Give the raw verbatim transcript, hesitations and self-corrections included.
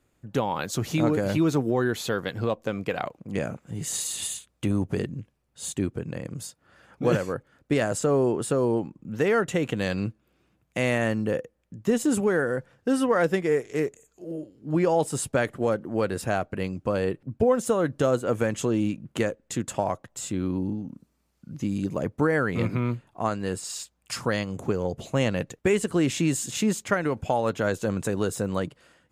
Dawn. So he okay. w- he was a warrior servant who helped them get out. Yeah, these stupid, stupid names. Whatever. But yeah, so so they are taken in, and this is where this is where I think it, it, we all suspect what, what is happening. But Bornsteller does eventually get to talk to the librarian mm-hmm. on this tranquil planet. Basically, she's she's trying to apologize to him and say, "Listen, like."